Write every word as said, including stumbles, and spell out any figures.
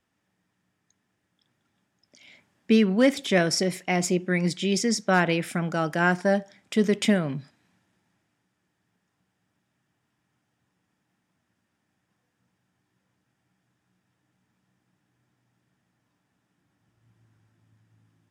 Be with Joseph as he brings Jesus' body from Golgotha to the tomb.